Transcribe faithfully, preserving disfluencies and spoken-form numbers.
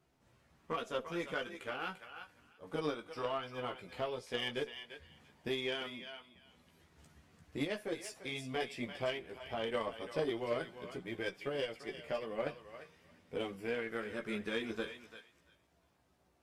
Right, so I've clear coated the car. I've got to let it dry and then I can colour sand it. The um, the efforts in matching paint have paid off. I'll tell you what, it took me about three hours to get the colour right, but I'm very, very happy indeed with it.